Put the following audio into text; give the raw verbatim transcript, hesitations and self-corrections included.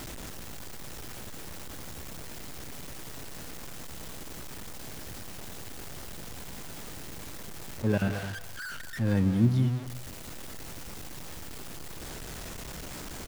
Hay là hay là những gì